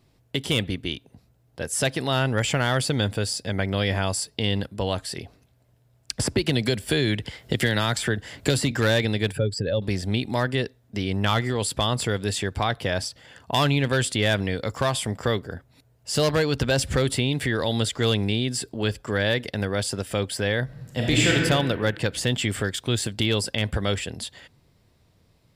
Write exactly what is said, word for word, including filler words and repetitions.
It can't be beat. That's Second Line, Restaurant Iris in Memphis, and Magnolia House in Biloxi. Speaking of good food, if you're in Oxford, go see Greg and the good folks at L B's Meat Market, the inaugural sponsor of this year's podcast, on University Avenue across from Kroger. Celebrate with the best protein for your Ole Miss grilling needs with Greg and the rest of the folks there. And be sure to tell them that Red Cup sent you for exclusive deals and promotions.